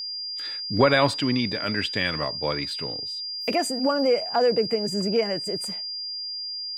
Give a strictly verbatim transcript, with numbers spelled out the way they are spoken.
What else do we need to understand about bloody stools? I guess one of the other big things is, again, it's it's